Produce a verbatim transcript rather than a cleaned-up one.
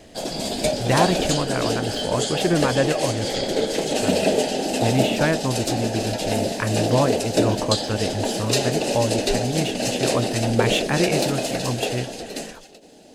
درک ما در عالم فعال باشه به مدد آیات. یعنی شاید ما بتونیم بگیم که انواع ادراکات داره انسان، ولی عالی‌ترینش میشه، عالی‌ترین مشعر ادراکی ما میشه